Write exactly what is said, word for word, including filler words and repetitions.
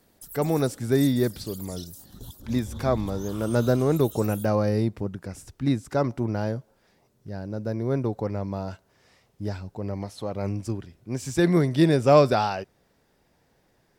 Kama unasikiza hii episode mazi, please come mazi. Nadhani wewe ndio uko na dawa ya hii podcast. Please come tu nayo. Ya nadhani wewe ndio uko na ma ya uko na maswara nzuri. Nisisemi wengine zao za